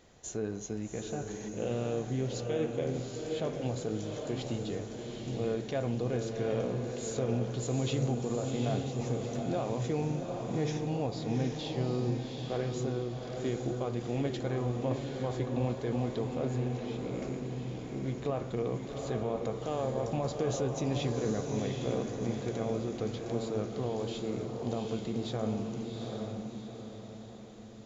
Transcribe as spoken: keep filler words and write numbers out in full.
să, să zic așa, eu sper că și acum să-l câștige. Chiar îmi doresc să, să mă și bucur la final. Da, va fi un meci frumos, un meci care să fie cu, adică un meci care va, va fi cu multe, multe ocazii și e clar că se va ataca. Acum sper să țină și vremea cu noi, că din câte am văzut a început să plouă și Dan Pâltinișan